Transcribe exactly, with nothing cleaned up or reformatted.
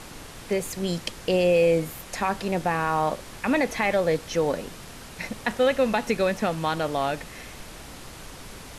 this week is talking about, I'm going to title it Joy. I feel like I'm about to go into a monologue.